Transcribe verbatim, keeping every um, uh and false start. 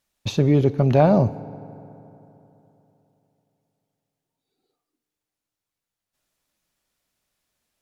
Nice of you to come down.